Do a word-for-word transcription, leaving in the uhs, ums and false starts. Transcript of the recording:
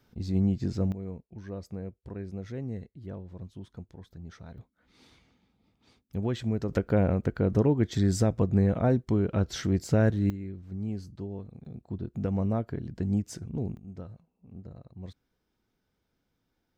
Извините за мое ужасное произношение, я во французском просто не шарю. В общем, это такая, такая дорога через Западные Альпы от Швейцарии вниз до, куда, до Монако или до Ниццы, ну, да, до морского.